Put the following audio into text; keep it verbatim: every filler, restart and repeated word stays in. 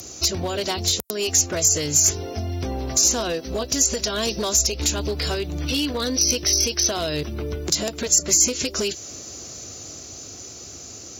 to what it actually expresses. So, what does the diagnostic trouble code P one six six zero interpret specifically